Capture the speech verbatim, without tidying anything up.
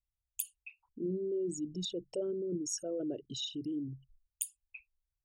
Nne zidisha tano ni sawa na ishirini.